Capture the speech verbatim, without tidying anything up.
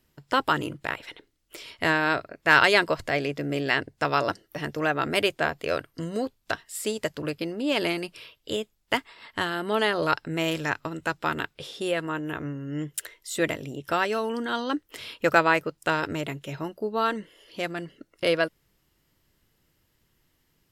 Tapanin päivänä. Tämä ajankohta ei liity millään tavalla tähän tulevaan meditaatioon, mutta siitä tulikin mieleeni, että monella meillä on tapana hieman mm, syödä liikaa joulun alla, joka vaikuttaa meidän kehonkuvaan hieman, ei välttämättä